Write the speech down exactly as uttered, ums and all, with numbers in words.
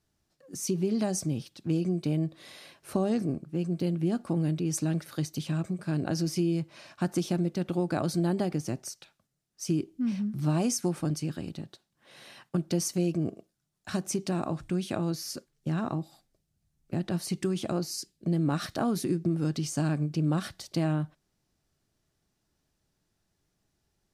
sie will das nicht, wegen den Folgen, wegen den Wirkungen, die es langfristig haben kann. Also sie hat sich ja mit der Droge auseinandergesetzt. Sie mhm. weiß, wovon sie redet. Und deswegen hat sie da auch durchaus, ja, auch, ja, darf sie durchaus eine Macht ausüben, würde ich sagen. Die Macht der